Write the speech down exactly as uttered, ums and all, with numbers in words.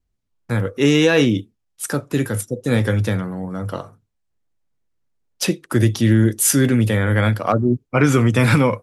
なんだろう、エーアイ 使ってるか使ってないかみたいなのをなんか、チェックできるツールみたいなのがなんかある、あるぞみたいなの